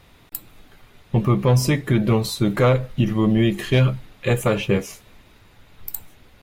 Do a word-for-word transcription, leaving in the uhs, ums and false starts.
On peut penser que dans ce cas il vaut mieux écrire F H F.